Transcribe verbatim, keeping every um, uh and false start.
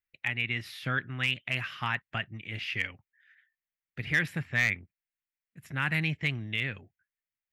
and it is certainly a hot button issue. But here's the thing. It's not anything new.